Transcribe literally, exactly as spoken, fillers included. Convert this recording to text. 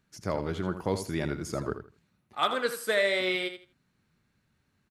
to television. We're close to the end of December. I'm going to say